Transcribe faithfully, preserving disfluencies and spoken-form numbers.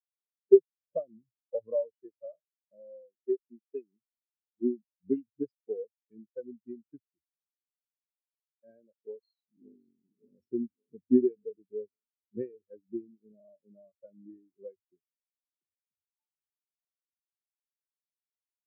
fifth son of Rao Shekha, uh, Keshri Singh, who built this fort in seventeen fifty. And of course, since the period that it was made has been in our, in our family right here.